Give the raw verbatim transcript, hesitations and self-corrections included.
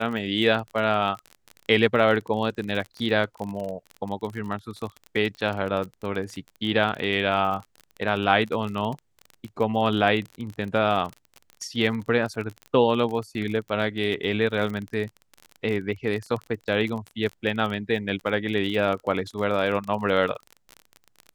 medidas para L para ver cómo detener a Kira, cómo, cómo confirmar sus sospechas, ¿verdad? Sobre si Kira era, era Light o no, y cómo Light intenta siempre hacer todo lo posible para que L realmente eh, deje de sospechar y confíe plenamente en él para que le diga cuál es su verdadero nombre, ¿verdad?